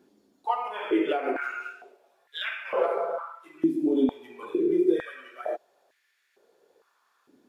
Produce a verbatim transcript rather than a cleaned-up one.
contraire bi la lan moo tax Iblis moo leen di dimbali Iblis day bañ ñu bàyyi